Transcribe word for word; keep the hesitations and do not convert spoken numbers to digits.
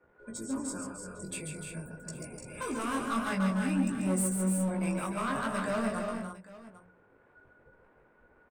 which is also the truth of the day. A lot on my mind because this morning, a lot on the go.